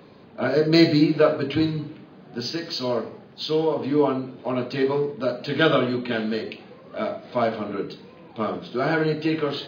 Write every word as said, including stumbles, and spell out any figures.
Uh, it may be that between the six or so of you on, on a table, that together you can make uh, five hundred pounds. Do I have any takers?